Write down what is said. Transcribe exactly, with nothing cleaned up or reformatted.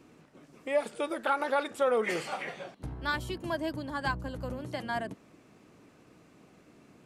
हे असतं तर कानाखाली चढवले. नाशिकमध्ये गुन्हा दाखल करून त्यांना